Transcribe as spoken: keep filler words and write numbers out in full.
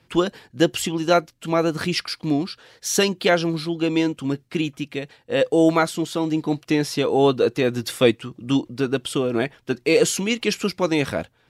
da possibilidade de tomada de riscos comuns, sem que haja um julgamento, uma crítica uh, ou uma assunção de incompetência ou de, até de defeito do, de, da pessoa, não é? Portanto, é assumir que as pessoas podem errar.